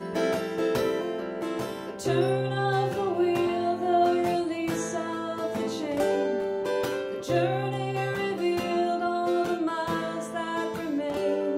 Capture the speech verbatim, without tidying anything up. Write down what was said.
Turn of the wheel, the release of the chain, the journey revealed all the miles that remain.